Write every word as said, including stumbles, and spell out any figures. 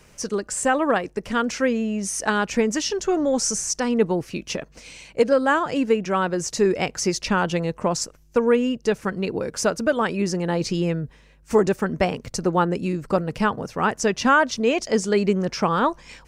It'll accelerate the country's uh, transition to a more sustainable future. It'll allow E V drivers to access charging across three different networks. So it's a bit like using an A T M for a different bank to the one that you've got an account with, right? So ChargeNet is leading the trial